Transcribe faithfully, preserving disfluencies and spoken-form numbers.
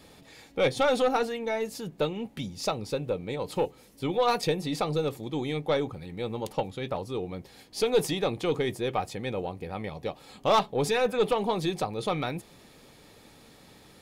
对，虽然说它是应该是等比上升的，没有错，只不过它前期上升的幅度，因为怪物可能也没有那么痛，所以导致我们升个几等就可以直接把前面的王给它秒掉。好了，我现在这个状况其实长得算蛮。